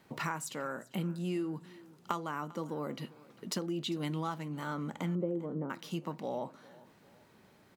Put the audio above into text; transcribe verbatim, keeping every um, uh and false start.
pastor, and you allowed the Lord to lead you in loving them, and they were not capable